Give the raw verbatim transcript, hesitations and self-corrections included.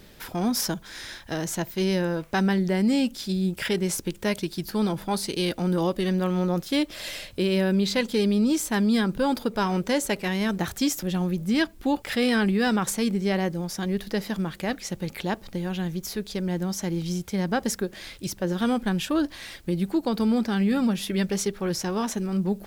France, euh, ça fait euh, pas mal d'années qu'ils créent des spectacles et qui tournent en France et en Europe et même dans le monde entier. Et euh, Michel Kéléménis a mis un peu entre parenthèses sa carrière d'artiste, j'ai envie de dire, pour créer un lieu à Marseille dédié à la danse. Un lieu tout à fait remarquable qui s'appelle Clap. D'ailleurs, j'invite ceux qui aiment la danse à aller visiter là-bas parce qu'il se passe vraiment plein de choses. Mais du coup, quand on monte un lieu, moi je suis bien placée pour le savoir, ça demande beaucoup